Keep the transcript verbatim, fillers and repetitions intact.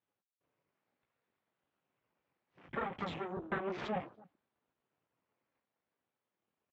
Это живут бомжи.